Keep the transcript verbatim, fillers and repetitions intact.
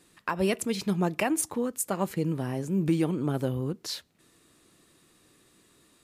Aber jetzt möchte ich noch mal ganz kurz darauf hinweisen, Beyond Motherhood